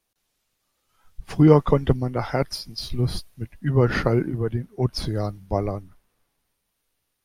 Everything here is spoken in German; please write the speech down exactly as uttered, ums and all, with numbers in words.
Früher konnte man nach Herzenslust mit Überschall über den Ozean ballern.